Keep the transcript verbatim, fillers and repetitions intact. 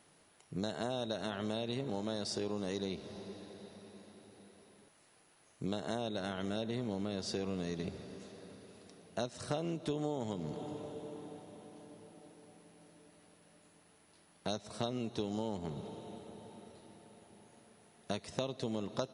مآل أعمالهم وما يصيرون إليه، مآل أعمالهم وما يصيرون إليه. أثخنتموهم، أثخنتموهم، أكثرتم القتل